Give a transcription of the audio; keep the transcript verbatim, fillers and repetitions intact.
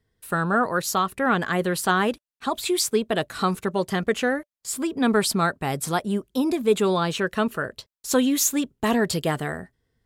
Firmer or softer on either side helps you sleep at a comfortable temperature. Sleep Number smart beds let you individualize your comfort, so you sleep better together.